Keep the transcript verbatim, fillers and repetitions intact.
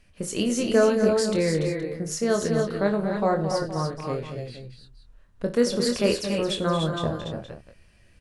His easygoing exterior concealed an incredible hardness upon occasions, but this was Kate's first knowledge of it.